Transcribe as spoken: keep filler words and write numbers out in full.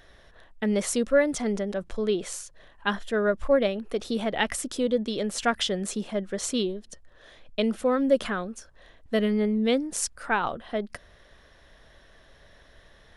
and the superintendent of police, after reporting that he had executed the instructions he had received, informed the count that an immense crowd had